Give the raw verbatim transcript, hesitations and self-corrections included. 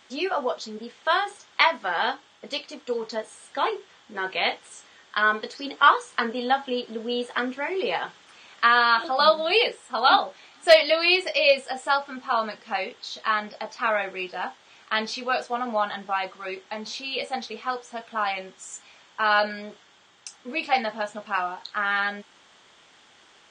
You are watching the first ever Addictive Daughter Skype Nuggets um, between us and the lovely Louise Androlia. Uh, hello, Louise. Hello. So Louise is a self-empowerment coach and a tarot reader, and she works one-on-one and via group, and she essentially helps her clients um, reclaim their personal power and